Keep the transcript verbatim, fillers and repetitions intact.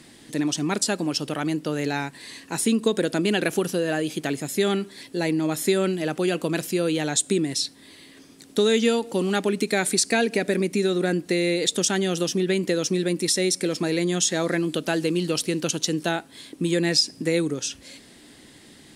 tenemos en marcha, como el soterramiento de la A cinco, pero también el refuerzo de la digitalización, la innovación, el apoyo al comercio y a las pymes. Todo ello con una política fiscal que ha permitido durante estos años dos mil veinte a dos mil veintiséis que los madrileños se ahorren un total de mil doscientos ochenta millones de euros.